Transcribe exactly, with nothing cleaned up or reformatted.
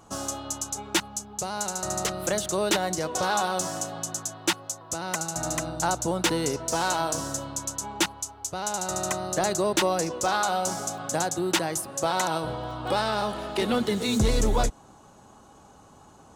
Frescolândia, pau. Aponte, pau. Daigo boy, pau. Dado dice, pau. Pau. Que não tem dinheiro aqui.